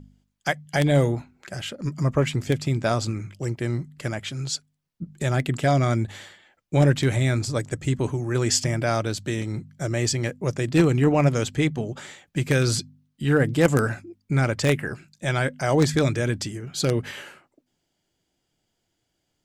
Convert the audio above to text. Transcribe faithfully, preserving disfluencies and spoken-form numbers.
I, I know, gosh, I'm, I'm approaching fifteen thousand LinkedIn connections, and I could count on one or two hands, like the people who really stand out as being amazing at what they do. And you're one of those people because you're a giver, not a taker. And I, I always feel indebted to you. So